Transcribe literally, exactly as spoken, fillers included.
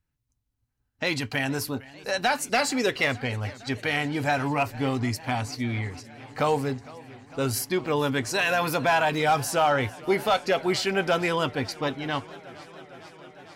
Hey, Japan, this one, that's, that should be their campaign. Like, Japan, you've had a rough go these past few years. COVID, those stupid Olympics, eh, that was a bad idea, I'm sorry. We fucked up, we shouldn't have done the Olympics, but, you know,